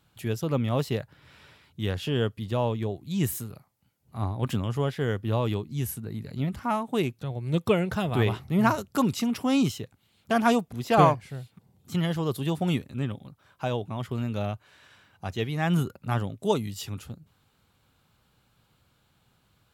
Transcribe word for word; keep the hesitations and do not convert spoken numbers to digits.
角色的描写也是比较有意思的啊，我只能说是比较有意思的一点，因为他会对我们的个人看法吧，对，因为他更青春一些，但是他又不像是金晨说的足球风云那种，还有我刚刚说的那个啊洁癖男子那种过于青春。